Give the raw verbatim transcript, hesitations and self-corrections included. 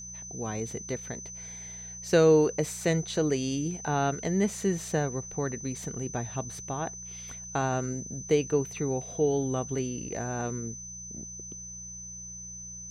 Why is it different? So essentially, um, and this is uh, reported recently by HubSpot, um, they go through a whole lovely um,